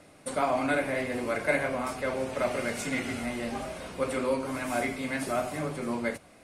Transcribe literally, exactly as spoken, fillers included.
उसका ऑनर है या जो वर्कर है वहाँ, क्या वो प्रॉपर वैक्सीनेटेड है या नहीं, और जो लोग हमें हमारी टीम है साथ हैं और जो लोग